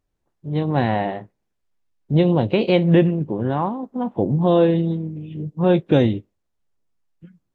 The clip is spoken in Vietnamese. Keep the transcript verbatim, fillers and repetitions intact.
nhưng mà nhưng mà cái ending của nó nó cũng hơi hơi kỳ.